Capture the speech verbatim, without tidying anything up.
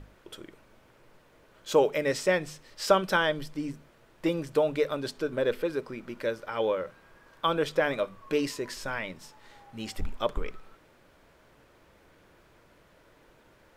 to you. So in a sense, sometimes these things don't get understood metaphysically because our understanding of basic science needs to be upgraded.